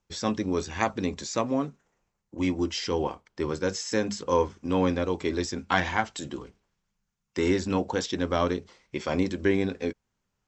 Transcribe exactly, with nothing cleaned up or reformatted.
if something was happening to someone, we would show up. There was that sense of knowing that, okay, listen, I have to do it. There is no question about it. If I need to bring in